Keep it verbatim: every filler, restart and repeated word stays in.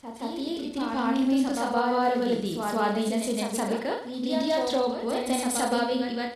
සතියේ ඉතිරි පාර්ලිමේන්තු සභාවාරවලදී ස්වාධීන සෙනෙහසභික ලීඩියා ට්‍රෝප්ව දැන් සභාවෙන් ඉවත්